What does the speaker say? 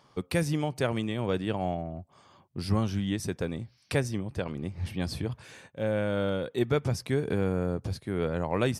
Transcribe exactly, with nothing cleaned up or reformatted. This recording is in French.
quasiment terminé, on va dire, en juin-juillet cette année. Quasiment terminé, bien sûr. Euh, et ben parce que, euh, parce que, alors là, il,